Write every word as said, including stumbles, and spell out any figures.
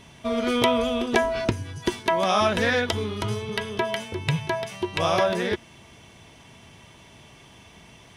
Waheguru Waheguru.